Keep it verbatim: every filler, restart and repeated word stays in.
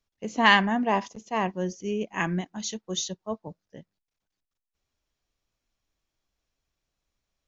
پسر عمم رفته سربازی، عمه آش پشت پا پخته.